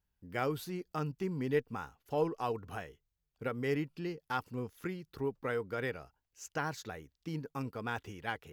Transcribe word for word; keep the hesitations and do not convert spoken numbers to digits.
गाउसी अन्तिम मिनेटमा foul out भए र मेरिटले आफ्नो फ्री थ्रो प्रयोग गरेर स्टार्सलाई तिन अङ्कमाथि राखे।